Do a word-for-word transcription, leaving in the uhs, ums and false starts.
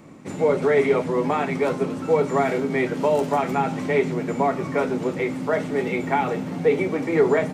Sports Radio for reminding us of the sports writer who made the bold prognostication when DeMarcus Cousins was a freshman in college that he would be arrested.